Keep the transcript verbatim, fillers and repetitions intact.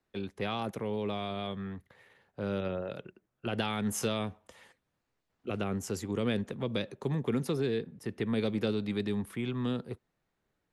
il teatro, la, mh, eh, la danza. La danza sicuramente. Vabbè, comunque non so se, se ti è mai capitato di vedere un film